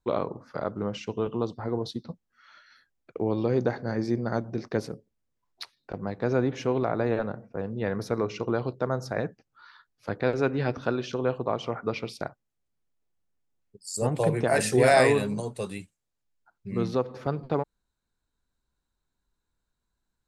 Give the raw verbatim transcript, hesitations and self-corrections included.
أو قبل ما الشغل يخلص بحاجة بسيطة. والله ده احنا عايزين نعدل كذا. طب ما كذا دي بشغل عليا أنا، فاهمني؟ يعني مثلا لو الشغل ياخد ثماني ساعات، فكذا دي هتخلي الشغل ياخد عشرة حداشر ساعة. بالظبط، هو ممكن بيبقاش تعديها واعي أول. للنقطة دي. مم. بالظبط. فأنت